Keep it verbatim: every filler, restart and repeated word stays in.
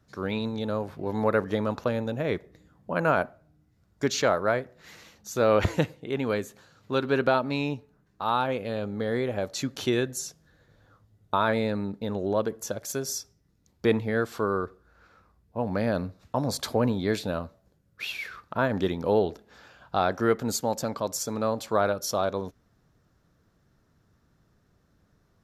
green, you know, whatever game I'm playing, then hey, why not? Good shot, right? So anyways, a little bit about me. I am married. I have two kids. I am in Lubbock, Texas. Been here for, oh man, almost twenty years now. Whew, I am getting old. I uh, grew up in a small town called Seminole. It's right outside of